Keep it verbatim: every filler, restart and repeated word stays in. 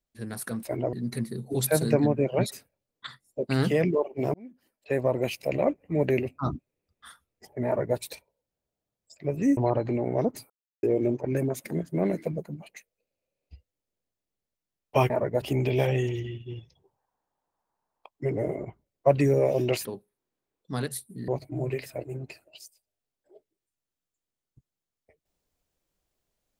እናስቀምጥ እንትን ሆስት ሰብተ ሞዴል ራይት ፒኬል ኦር ነው ሴቭ አርጋችሁታል ሞዴሉን ስም ያረጋችሁት ስለዚህ ማድረግ ነው ማለት የሆነን ላይ ማስቀመጥ ነው አይተበከባችሁ ባጋራጋኪ እንደላይ ምን አዲዮ አንደርስቶ ማለት what models are being used